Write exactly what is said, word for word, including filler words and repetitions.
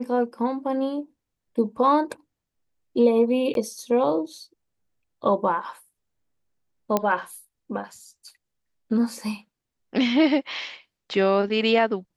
Company, DuPont, Levi Strauss o B A S F. O B A S F, B A S F. No sé. Yo diría DuPont.